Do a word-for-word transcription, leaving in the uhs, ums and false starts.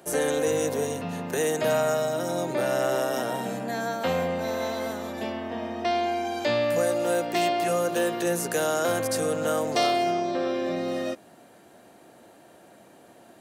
God to know my